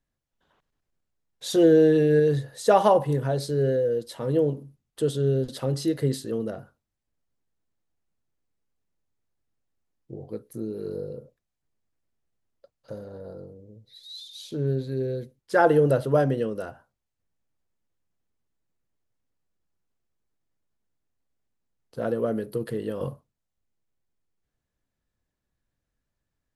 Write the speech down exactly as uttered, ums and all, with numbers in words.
是消耗品还是常用，就是长期可以使用的？五个字，呃，是家里用的，是外面用的？家里外面都可以用。